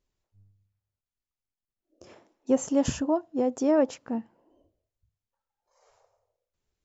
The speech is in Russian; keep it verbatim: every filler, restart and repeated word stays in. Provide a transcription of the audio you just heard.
если шо я девочка